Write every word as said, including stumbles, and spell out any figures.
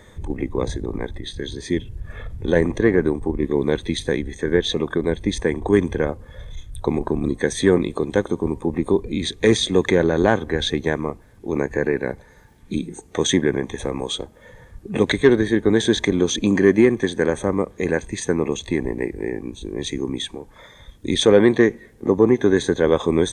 El público hace de un artista, es decir, la entrega de un público a un artista y viceversa, lo que un artista encuentra como comunicación y contacto con un público es, es lo que a la larga se llama una carrera y posiblemente famosa. Lo que quiero decir con eso es que los ingredientes de la fama el artista no los tiene en, en, en sí mismo. Y solamente lo bonito de este trabajo no es